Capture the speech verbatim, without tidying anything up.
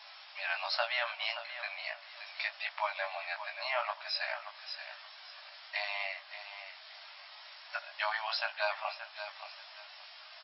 Mira, no sabían bien qué tenía, qué tipo de neumonía tenía o lo que sea, lo que sea. Eh, eh, yo vivo cerca de frontera.